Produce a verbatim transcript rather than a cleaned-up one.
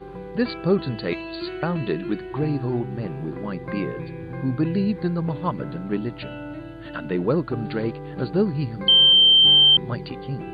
This potentate surrounded with grave old men with white beards who believed in the Mohammedan religion, and they welcomed Drake as though he himself were a mighty king.